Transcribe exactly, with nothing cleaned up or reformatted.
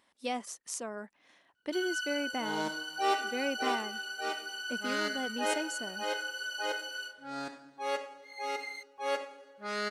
Yes, sir, but it is very bad, very bad, if you will let me say so.